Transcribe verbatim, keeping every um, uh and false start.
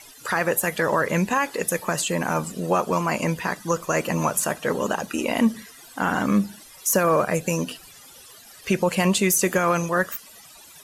private sector or impact. It's a question of what will my impact look like and what sector will that be in. Um, so I think people can choose to go and work